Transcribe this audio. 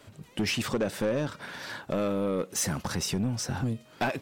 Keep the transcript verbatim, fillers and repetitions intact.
de chiffre d'affaires. Euh, c'est impressionnant ça. Oui. À